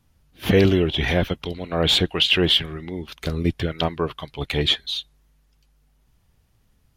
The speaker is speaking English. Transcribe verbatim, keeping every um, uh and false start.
Failure to have a pulmonary sequestration removed can lead to a number of complications.